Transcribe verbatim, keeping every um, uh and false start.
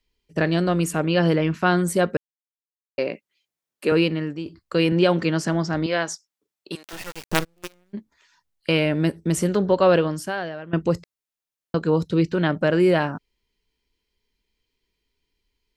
extrañando a mis amigas de la infancia, pero que, que hoy en el di- que hoy en día, aunque no seamos amigas, intuyo que están bien. Eh, me, me siento un poco avergonzada de haberme puesto que vos tuviste una pérdida.